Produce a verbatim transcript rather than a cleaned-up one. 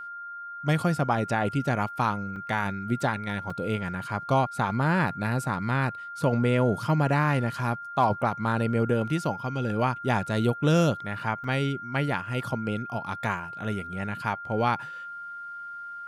ไม่ค่อยสบายใจที่จะรับฟังการวิจารณ์งานของตัวเองอะนะครับก็สามารถนะสามารถส่งเมลเข้ามาได้นะครับตอบกลับมาในเมลเดิมที่ส่งเข้ามาเลยว่าอยากจะยกเลิกนะครับไม่ไม่อยากให้คอมเมนต์ออกอากาศอะไรอย่างเงี้ยนะครับเพราะว่า